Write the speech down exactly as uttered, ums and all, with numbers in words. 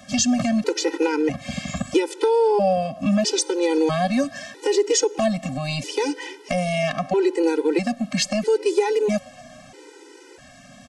αρχίζουμε για να μην το ξεχνάμε. Γι' αυτό μέσα στον Ιανουάριο θα ζητήσω πάλι τη βοήθεια ε, από όλη την Αργολίδα, που πιστεύω ότι για άλλη μια